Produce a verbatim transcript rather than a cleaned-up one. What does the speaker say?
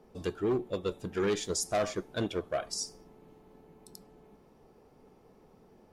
the crew of the Federation starship "Enterprise".